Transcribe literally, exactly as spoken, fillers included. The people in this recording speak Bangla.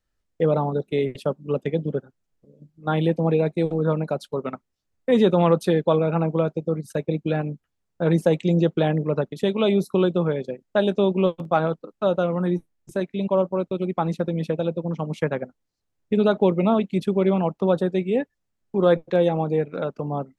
এবার আমাদেরকে এই সবগুলা থেকে দূরে থাকতে হবে, নাইলে তোমার এরা কেউ ওই ধরনের কাজ করবে না। এই যে তোমার হচ্ছে কলকারখানাগুলোতে তো রিসাইকেল প্ল্যান, রিসাইক্লিং যে প্ল্যান্ট গুলো থাকে সেগুলো ইউজ করলেই তো হয়ে যায়, তাহলে তো ওগুলো বা- তা- তার মানে রিসাইক্লিং করার পরে তো যদি পানির সাথে মিশে তাহলে তো কোনো সমস্যাই থাকে না। কিন্তু তা করবে না, ওই কিছু পরিমাণ অর্থ বাঁচাইতে গিয়ে পুরোটাই আমাদের আহ, তোমার